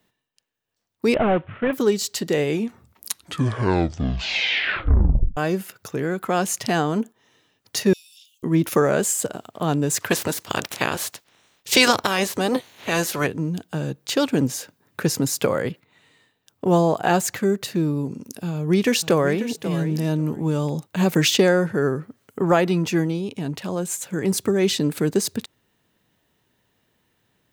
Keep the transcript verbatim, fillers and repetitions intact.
We are privileged today to have this drive clear across town to read for us uh, on this Christmas podcast. Sheila Eisman has written a children's Christmas story. We'll ask her to uh, read her story, read her story and then story. we'll have her share her writing journey and tell us her inspiration for this particular